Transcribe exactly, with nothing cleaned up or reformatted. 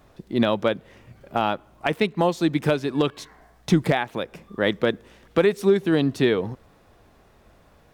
you know, but uh, I think mostly because it looked too Catholic, right? But, but it's Lutheran too.